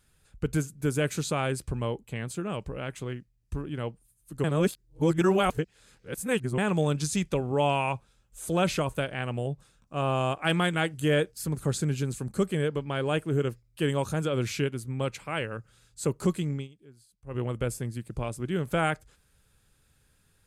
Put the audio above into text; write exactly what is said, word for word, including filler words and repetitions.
But does does exercise promote cancer? No, actually, you know, that snake is an animal and just eat the raw flesh off that animal. Uh, I might not get some of the carcinogens from cooking it, but my likelihood of getting all kinds of other shit is much higher. So cooking meat is probably one of the best things you could possibly do. In fact,